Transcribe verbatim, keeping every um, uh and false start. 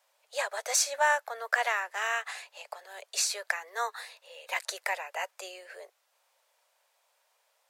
いや、私はこのカラーが、えー、このいっしゅうかんの、えー、ラッキーカラーだっていうふう